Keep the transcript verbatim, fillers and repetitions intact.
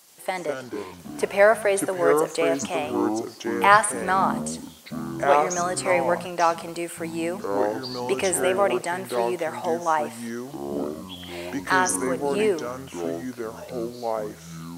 Defendant. To paraphrase to the words of J F K, of J F K, ask not what ask your military not. working dog can do for you, because they've already done for you their whole life. Ask what you, you their whole life.